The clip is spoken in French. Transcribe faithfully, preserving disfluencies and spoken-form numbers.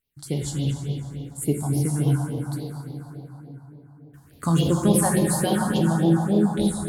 qui agit ces pensées me racontent. Quand je repense à tout ça, je me rends compte